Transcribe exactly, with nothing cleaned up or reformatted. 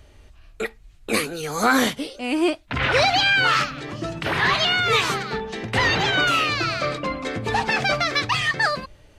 何よ。えっ。うりゃー。